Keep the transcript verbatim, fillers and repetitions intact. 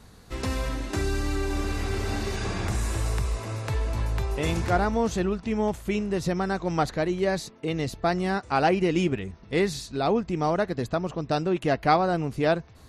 Encaramos el último fin de semana con mascarillas en España al aire libre. Es la última hora que te estamos contando y que acaba de anunciar